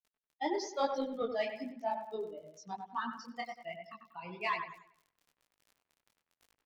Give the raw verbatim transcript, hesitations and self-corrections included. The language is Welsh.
Yn ystod diwrnodau cyntaf bywyd, mae'r plant yn dechrau caffael iaith.